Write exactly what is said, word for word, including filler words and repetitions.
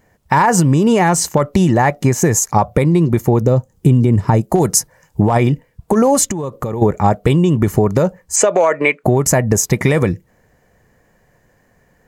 As many as forty lakh cases are pending before the Indian High Courts, while close to a crore are pending before the subordinate courts at district level.